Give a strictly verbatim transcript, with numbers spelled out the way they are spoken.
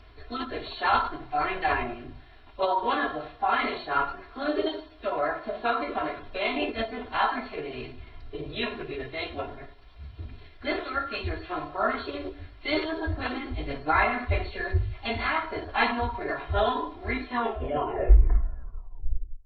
Look at shops and fine dining. Well, one of the finest shops is closing its door to focus on expanding business opportunities, and you could be the big winner. This store features home furnishings, business equipment, and designer fixtures, and acts as ideal for your home, retail, or